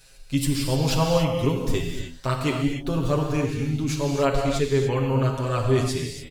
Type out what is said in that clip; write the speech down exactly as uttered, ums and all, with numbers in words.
কিছু সমসাময়িক গ্রন্থে তাকে উত্তর ভারতের হিন্দু সম্রাট হিসেবে বর্ণনা করা হয়েছে।